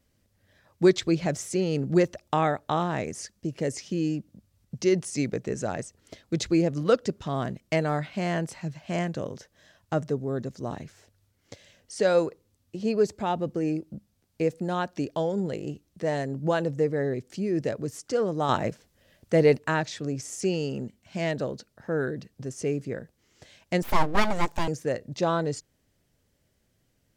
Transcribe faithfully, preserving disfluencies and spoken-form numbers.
which we have seen with our eyes, because he did see with his eyes, which we have looked upon and our hands have handled of the word of life. So he was probably, if not the only, then one of the very few that was still alive that had actually seen, handled, heard the Savior. And so one of the things that John is